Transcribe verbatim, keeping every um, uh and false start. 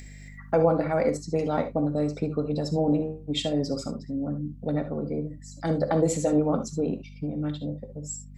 I wonder how it is to be like one of those people who does morning shows or something when whenever we do this. And and this is only once a week. Can you imagine if it was